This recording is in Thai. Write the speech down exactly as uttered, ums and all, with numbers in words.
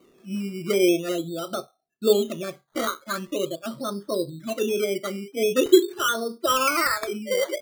มีโรงอะไรเงี้ยแบบโรงสำหรับประทานโสดแต่ก็ความโสดเข้าไปในโรงกันโกไม่ขึ้นทางแล้วจ้าอะไรเงี้ย